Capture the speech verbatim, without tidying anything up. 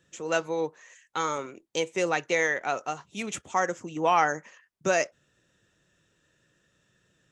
level um, and feel like they're a, a huge part of who you are. But